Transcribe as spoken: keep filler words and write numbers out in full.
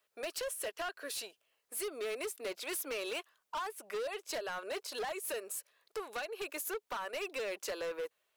مےٚ چھےٚ سٮ۪ٹھاہ خوشی ز میٲنس نیٚچوس میلہِ از گٲڑۍ چلاونٕچ لایسنس تہٕ وۄنۍ ہیٚکہ سہ پانے گٲڑۍ چلٲوتھ۔